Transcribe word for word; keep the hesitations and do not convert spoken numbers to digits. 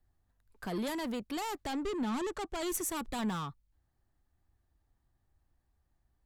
கல்யாண வீட்ல தம்பி நாலு கப் ஐஸ் சாப்பிட்டானா?